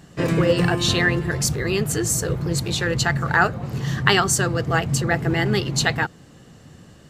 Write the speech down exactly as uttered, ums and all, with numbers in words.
way of sharing her experiences, so please be sure to check her out. I also would like to recommend that you check out